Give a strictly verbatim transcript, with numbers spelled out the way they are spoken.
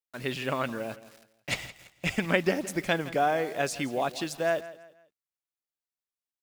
on his genre. And my dad's the kind of guy, as he watches that,